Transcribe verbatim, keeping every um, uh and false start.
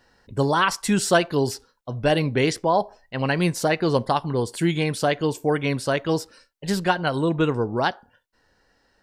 The last two cycles of betting baseball, and when I mean cycles, I'm talking about those three-game cycles, four-game cycles, I just gotten a little bit of a rut.